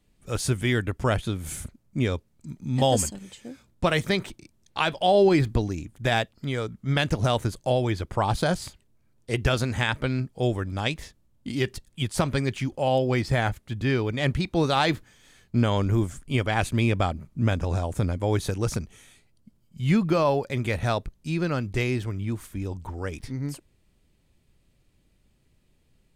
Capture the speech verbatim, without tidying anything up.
a severe depressive, you know, moment. Episode, but I think I've always believed that, you know, mental health is always a process. It doesn't happen overnight. It's it's something that you always have to do. And and people that I've known who've, you know, asked me about mental health, and I've always said, listen, you go and get help even on days when you feel great. Mm-hmm.